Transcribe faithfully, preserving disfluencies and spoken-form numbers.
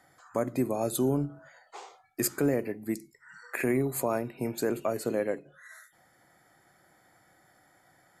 But the war soon escalated, with Crewe finding himself isolated.